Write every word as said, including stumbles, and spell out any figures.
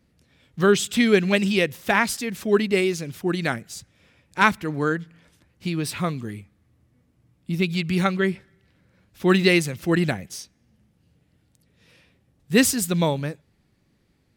Verse two, and when he had fasted forty days and forty nights, afterward he was hungry. You think you'd be hungry? forty days and forty nights. This is the moment